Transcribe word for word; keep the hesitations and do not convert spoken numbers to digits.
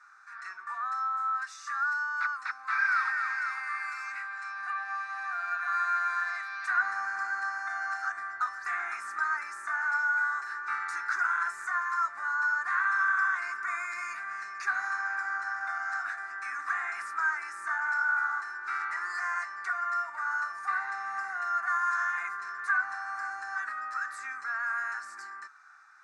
and wash away what I've done. I'll face myself to cross out what I've become, erase myself and let go of what I've done, put to rest.